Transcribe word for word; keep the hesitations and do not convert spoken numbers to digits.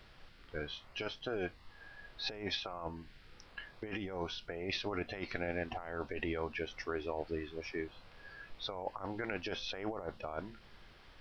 Because just to save some video space, it would have taken an entire video just to resolve these issues. So I'm going to just say what I've done,